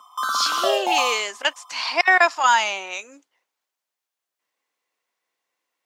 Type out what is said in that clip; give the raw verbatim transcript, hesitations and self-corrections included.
Jeez, that's terrifying.